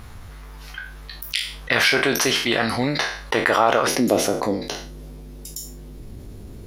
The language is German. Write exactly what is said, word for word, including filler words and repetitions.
Er schüttelt sich wie ein Hund, der gerade aus dem Wasser kommt.